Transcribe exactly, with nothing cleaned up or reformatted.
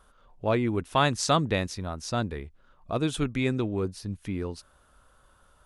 While you would find some dancing on Sunday, others would be in the woods and fields,